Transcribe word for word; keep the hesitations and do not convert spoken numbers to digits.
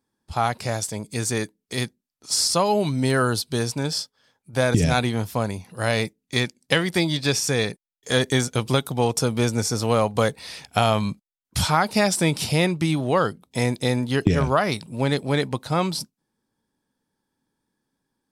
podcasting is it it so mirrors business that it's yeah. not even funny, right? It everything you just said is applicable to business as well. But um, podcasting can be work, and and you're yeah. you're right when it when it becomes